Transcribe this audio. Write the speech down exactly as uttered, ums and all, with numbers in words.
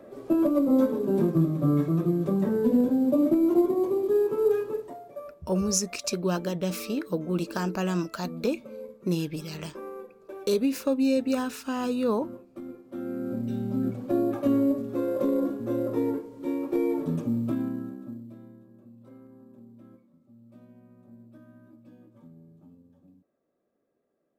Omuzikiti gwa Gaddafi oguli Kampala mukadde n'ebirala. Ebifo by'ebyafaayo